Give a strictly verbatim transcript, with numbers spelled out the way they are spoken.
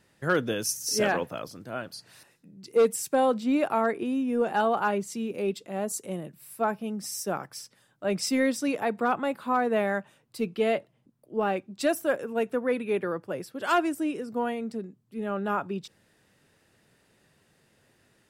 heard this several yeah. thousand times. It's spelled G R E U L I C H S, and it fucking sucks. Like, seriously, I brought my car there to get, like, just the, like, the radiator replaced, which obviously is going to, you know, not be cheap.